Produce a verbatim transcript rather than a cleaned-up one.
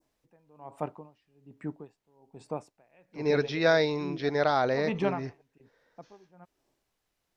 tendono a far conoscere di più questo, questo aspetto. Energia in generale? Approvvigionamenti. Approvvigionamenti.